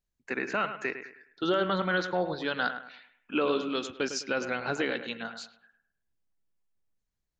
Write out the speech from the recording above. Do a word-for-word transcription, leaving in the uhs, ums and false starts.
Interesante. ¿Tú sabes más o menos cómo funciona los, los, pues, las granjas de gallinas?